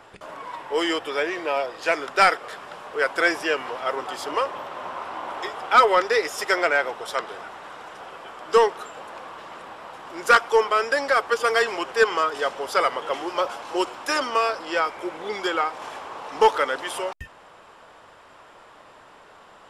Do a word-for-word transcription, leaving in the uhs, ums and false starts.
oyo tozali na Jeanne d'Arc oya treizième arrondissement awa nde esika nga nayaka kosambela. Donc nzakomba ndenga apesa ngai motema ya kosala makambo motema ya kobundela mboka na biso.